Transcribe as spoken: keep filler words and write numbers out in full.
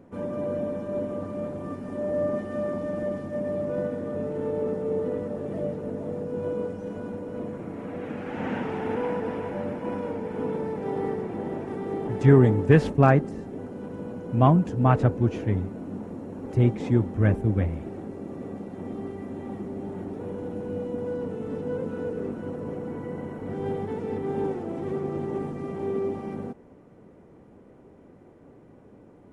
During this flight, Mount Matapuchri takes your breath away.